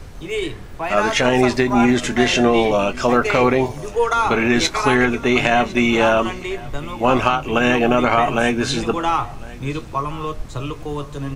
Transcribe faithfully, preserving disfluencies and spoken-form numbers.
Uh, the Chinese didn't use traditional uh, color coding, but it is clear that they have the um, one hot leg, another hot leg. This is the